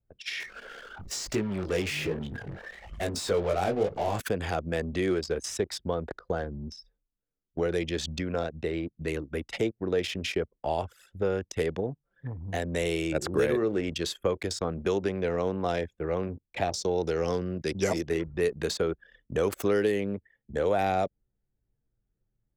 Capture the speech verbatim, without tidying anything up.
stimulation. And so what I will often have men do is a six-month cleanse where they just do not date. They they take relationship off the table, mm-hmm. and they That's literally great. just focus on building their own life, their own castle, their own. They, yep. they, they, they, they so no flirting, no app,